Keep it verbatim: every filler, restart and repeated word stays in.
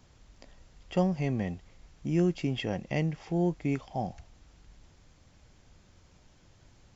Chong Heman, Yeo Shih Yun and Foo Kwee Horng.